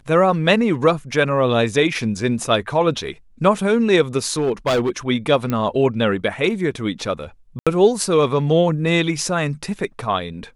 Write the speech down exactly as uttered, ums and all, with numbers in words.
There are many rough generalizations in psychology, not only of the sort by which we govern our ordinary behavior to each other, but also of a more nearly scientific kind,